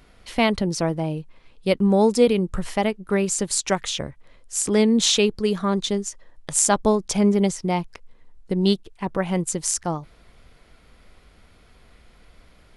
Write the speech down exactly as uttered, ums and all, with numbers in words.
Phantoms are they, yet molded in prophetic grace of structure, slim, shapely haunches, a supple, tendinous neck, the meek, apprehensive skull.